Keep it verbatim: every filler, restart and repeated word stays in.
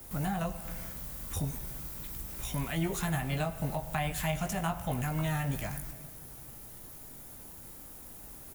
หัวหน้าแล้วผมผมอายุขนาดนี้แล้วผมออกไปใครเขาจะรับผมทำงานอีกอะ